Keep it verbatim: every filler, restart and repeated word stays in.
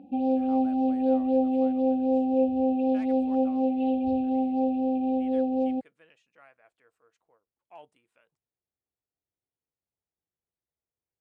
and how that played out in the final minutes. Back and forth all game. Neither team could finish a drive after first quarter. All defense.